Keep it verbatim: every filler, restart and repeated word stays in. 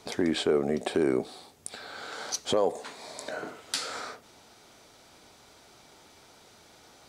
three seventy-two. So